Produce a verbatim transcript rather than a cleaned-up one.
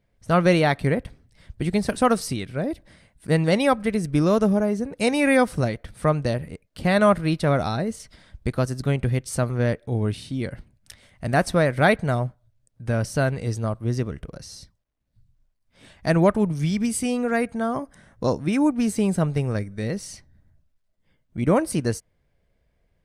It's not very accurate, but you can sort of see it, right? When any object is below the horizon, any ray of light from there it cannot reach our eyes because it's going to hit somewhere over here. And that's why right now, the sun is not visible to us. And what would we be seeing right now? Well, we would be seeing something like this. We don't see this.